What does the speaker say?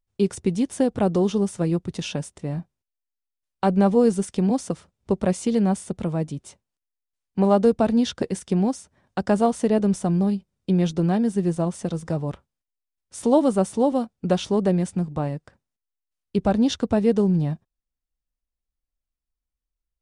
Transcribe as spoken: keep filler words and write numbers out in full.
и экспедиция продолжила свое путешествие. Одного из эскимосов попросили нас сопроводить. Молодой парнишка-эскимос оказался рядом со мной, и между нами завязался разговор. Слово за слово дошло до местных баек. И парнишка поведал мне,